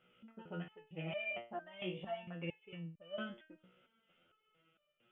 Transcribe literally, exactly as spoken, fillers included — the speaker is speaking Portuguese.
eu tô nessa dieta, né, e já emagreci um tanto,